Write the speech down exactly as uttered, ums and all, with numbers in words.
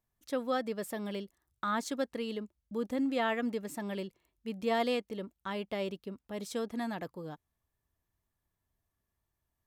ചൊവ്വാ ദിവസങ്ങളിൽ ആശുപത്രിയിലും ബുധൻ വ്യാഴം ദിവസങ്ങളിൽ വിദ്യാലയത്തിലും ആയിട്ടായിരിക്കും പരിശോധന നടക്കുക